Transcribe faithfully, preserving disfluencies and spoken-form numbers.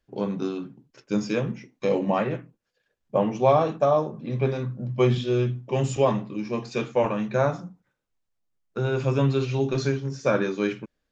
onde pertencemos, que é o Maia. Vamos lá e tal, independente, depois, eh, consoante o jogo ser fora ou em casa, eh, fazemos as deslocações necessárias. Hoje,